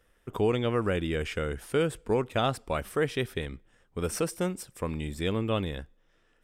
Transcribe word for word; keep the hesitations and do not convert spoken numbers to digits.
Recording of a radio show first broadcast by Fresh F M with assistance from New Zealand On Air.